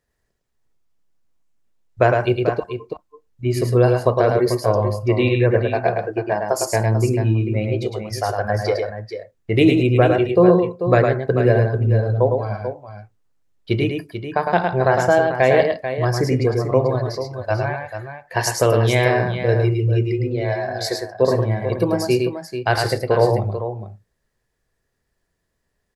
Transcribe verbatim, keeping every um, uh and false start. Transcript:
Barat itu itu di sebelah kota Bristol. Jadi dari agak ke atas kanan tinggi, mainnya cuma di selatan aja. Jadi di barat itu banyak peninggalan-peninggalan Roma. Jadi, jadi kakak ngerasa kayak masih di zaman Roma, karena kastelnya, dinding-dindingnya, arsitekturnya itu masih arsitektur Roma.